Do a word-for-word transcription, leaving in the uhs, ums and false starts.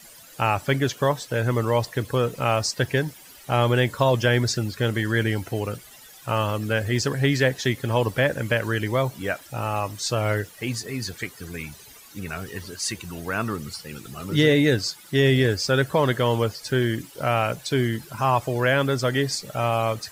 Uh, fingers crossed that him and Ross can put uh, stick in. Um, and then Kyle Jamieson's going to be really important. Um, that he's he's actually can hold a bat and bat really well. Yeah. Um, so he's he's effectively, you know, a second all rounder in this team at the moment. Yeah, he is. Yeah, he is. So they've kind of gone with two uh, two half all rounders, I guess, uh, to